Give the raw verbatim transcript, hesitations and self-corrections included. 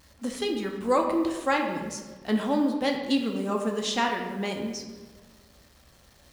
The figure broke into fragments, and Holmes bent eagerly over the shattered remains.